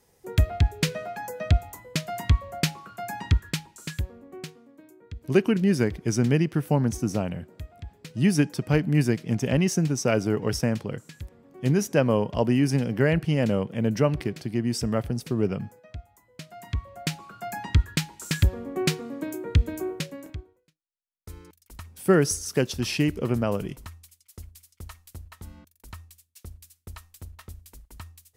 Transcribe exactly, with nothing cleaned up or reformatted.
Liquid Music is a MIDI performance designer. Use it to pipe music into any synthesizer or sampler. In this demo, I'll be using a grand piano and a drum kit to give you some reference for rhythm. First, sketch the shape of a melody.